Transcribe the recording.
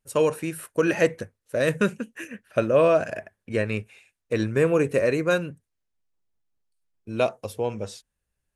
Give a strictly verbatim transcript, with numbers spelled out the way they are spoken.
اصور فيه في كل حته، فاهم؟ فاللي هو يعني الميموري تقريبا. لا، اسوان بس.